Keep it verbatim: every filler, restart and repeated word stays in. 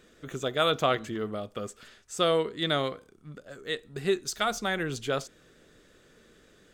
because I got to talk to you about this. So, you know, it, it, Scott Snyder's just